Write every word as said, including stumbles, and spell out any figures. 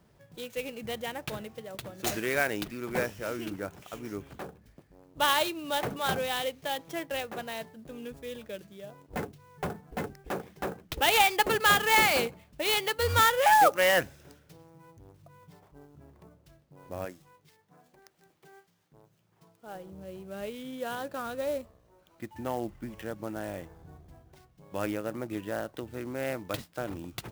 एक सेकंड इधर जाना, कोने पे जाओ, कोने पे। सुधरेगा नहीं तू, रुक जा, अभी रुक जा, अभी रुक। भाई मत मारो यार, इतना अच्छा ट्रैप बनाया तो तुमने फेल कर दिया। भाई एंडबल मार रहे हैं, भाई एंडबल मार रहे हो। चुप रह यार भाई। भाई भाई भाई यार कहाँ गए? कितना ओपी ट्रैप बनाया है भाई, अगर मैं गिर जाया तो फिर मैं बचता नहीं।